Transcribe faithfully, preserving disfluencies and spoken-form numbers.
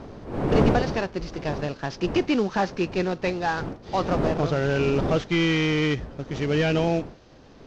Principales características del husky. ¿Qué tiene un husky que no tenga otro perro? Vamos a ver, el husky, husky siberiano